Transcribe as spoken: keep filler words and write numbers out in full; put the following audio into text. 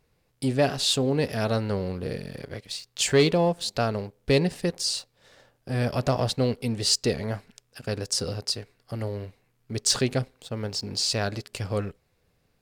I hver zone er der nogle øh, hvad kan jeg sige, trade-offs, der er nogle benefits, øh, og der er også nogle investeringer relateret hertil, og nogle metrikker, som man sådan særligt kan holde